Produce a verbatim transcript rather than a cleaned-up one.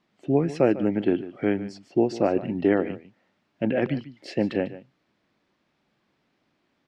Floorside Limited owns Floorside in Derry and Abbey Centre.